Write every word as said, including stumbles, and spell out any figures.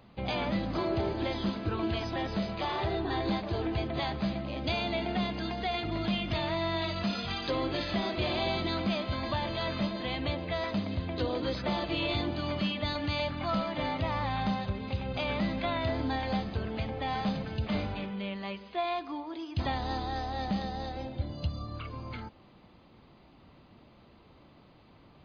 Él cumple sus promesas, calma la tormenta, en él está tu seguridad. Todo está bien aunque tu barca se estremezca, todo está bien, tu vida mejorará. Él calma la tormenta, en él hay seguridad.